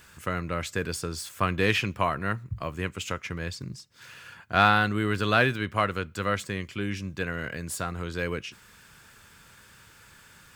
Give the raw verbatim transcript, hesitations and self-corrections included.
confirmed our status as foundation partner of the Infrastructure Masons. And we were delighted to be part of a diversity inclusion dinner in San Jose, which